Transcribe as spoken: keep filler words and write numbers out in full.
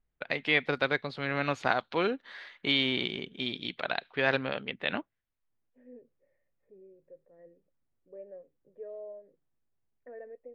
Hay que tratar de consumir menos Apple y, y, y para cuidar el medio ambiente, ¿no? Sí, total. Bueno, yo ahora me tengo